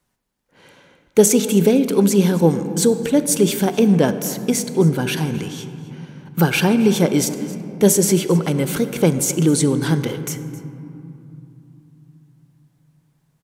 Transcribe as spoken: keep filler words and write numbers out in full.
Dass sich die Welt um sie herum so plötzlich verändert, ist unwahrscheinlich. Wahrscheinlicher ist, dass es sich um eine Frequenzillusion handelt.